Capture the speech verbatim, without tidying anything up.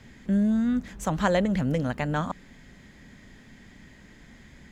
อืม สองพัน แล้วหนึ่งแถมหนึ่งละกันเนาะ